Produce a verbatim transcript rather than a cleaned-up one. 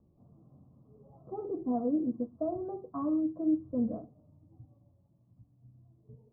Katy Perry is a famous American singer.